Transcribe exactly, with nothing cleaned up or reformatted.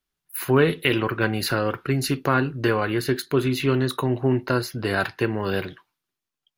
Fue el organizador principal de varias exposiciones conjuntas de arte moderno.